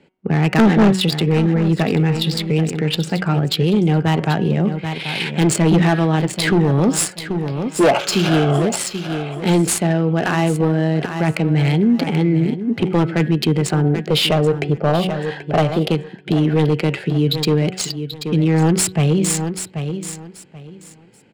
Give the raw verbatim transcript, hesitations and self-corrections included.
where I got my master's degree and where you got your master's degree in spiritual psychology. I know that about you. And so you have a lot of tools tools to use. And so what I would recommend, and people have heard me do this on the show with people, but I think it'd be really good for you to do it in your own space,